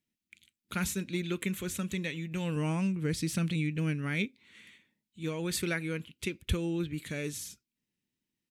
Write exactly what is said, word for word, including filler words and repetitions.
constantly looking for something that you're doing wrong versus something you're doing right. You always feel like you're on your tiptoes because